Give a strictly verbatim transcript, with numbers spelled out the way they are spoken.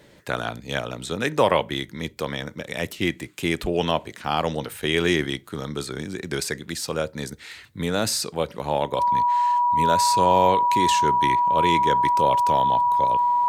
telen jellemzően. Egy darabig, mit tudom én, egy hétig, két hónapig, három hónapig, fél évig különböző időszakig vissza lehet nézni. Mi lesz, vagy hallgatni? Mi lesz a későbbi, a régebbi tartalmakkal?